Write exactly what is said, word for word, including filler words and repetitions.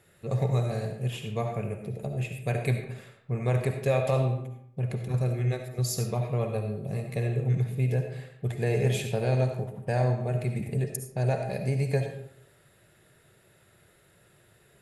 اللي هو قرش البحر اللي بتبقى ماشي في مركب، والمركب تعطل، المركب تعطل منك في نص البحر ولا ال- أيا كان اللي هم فيه ده، وتلاقي قرش طالع لك وبتاع والمركب يتقلب. فلا، دي دي كانت